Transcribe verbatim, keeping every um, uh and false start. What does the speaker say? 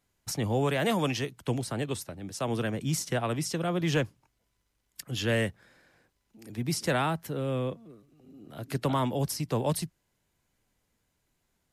vlastne hovorí, a nehovorím, že k tomu sa nedostaneme, samozrejme iste, ale vy ste vraveli, že, že vy by ste rád, keď to mám ocitov, ocitov